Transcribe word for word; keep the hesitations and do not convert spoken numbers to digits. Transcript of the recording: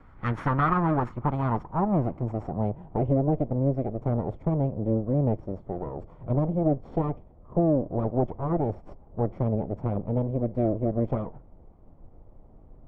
And so not only was he putting out his own music consistently, but he would look at the music at the time that was trending and do remixes for those. And then he would check who, like which artists were trending at the time, and then he would do, he would reach out